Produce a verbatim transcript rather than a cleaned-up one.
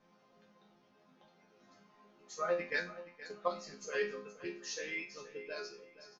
Try again to concentrate on the big shades of the desert.